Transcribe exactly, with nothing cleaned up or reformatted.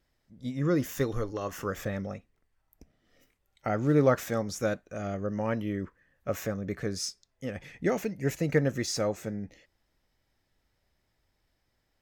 you really feel her love for her family. I really like films that uh, remind you of family because, you know, you often, you're thinking of yourself and